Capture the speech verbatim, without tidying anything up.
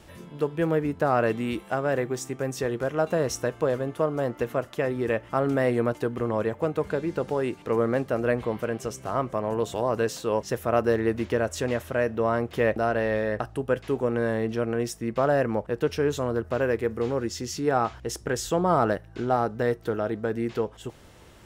dobbiamo evitare di avere questi pensieri per la testa e poi eventualmente far chiarire al meglio Matteo Brunori. A quanto ho capito poi probabilmente andrà in conferenza stampa, non lo so adesso se farà delle dichiarazioni a freddo, anche dare a tu per tu con i giornalisti di Palermo. Detto ciò, io sono del parere che Brunori si sia espresso male, l'ha detto e l'ha ribadito su